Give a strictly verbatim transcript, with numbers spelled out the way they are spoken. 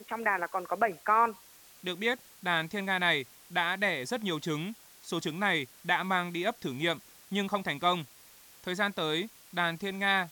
trong đàn là còn có bảy con. Được biết, đàn thiên nga này đã đẻ rất nhiều trứng. Số trứng này đã mang đi ấp thử nghiệm nhưng không thành công. Thời gian tới, đàn thiên nga